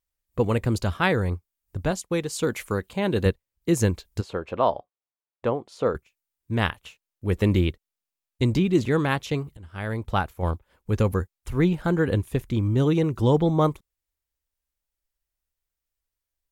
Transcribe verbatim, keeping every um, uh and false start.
But when it comes to hiring, the best way to search for a candidate isn't to search at all. Don't search, match with Indeed. Indeed is your matching and hiring platform with over three hundred fifty million global monthly